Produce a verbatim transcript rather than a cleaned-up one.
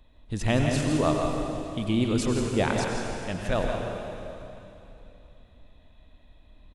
His hands flew up. He gave a sort of gasp and fell.